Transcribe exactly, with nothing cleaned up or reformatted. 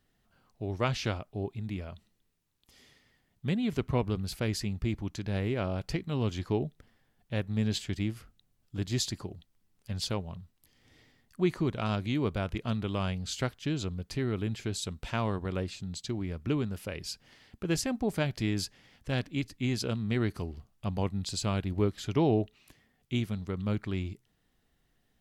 or Russia or India. Many of the problems facing people today are technological, administrative, logistical, and so on. We could argue about the underlying structures of material interests and power relations till we are blue in the face, but the simple fact is that it is a miracle a modern society works at all, even remotely.